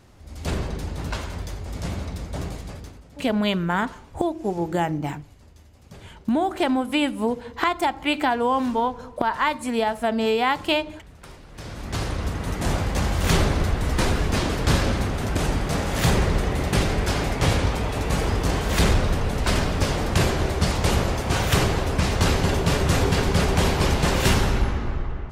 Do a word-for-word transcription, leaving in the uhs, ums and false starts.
Mke mwema huku Buganda. Mke mvivu hata pika luombo kwa ajili ya familia yake.